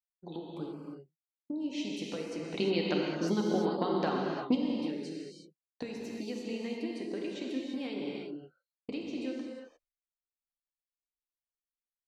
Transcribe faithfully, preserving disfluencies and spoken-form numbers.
Глупые. Не ищите по этим приметам знакомых вам дам, не найдете. То есть, если и найдете, то речь идет не о ней. Речь идет